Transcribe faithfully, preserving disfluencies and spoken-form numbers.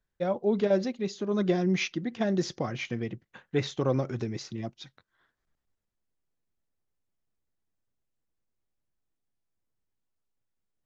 Ya o gelecek, restorana gelmiş gibi kendi siparişini verip restorana ödemesini yapacak.